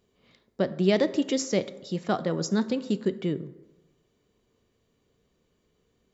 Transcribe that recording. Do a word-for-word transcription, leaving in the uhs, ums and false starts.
But the other teachers said he felt there was nothing he could do.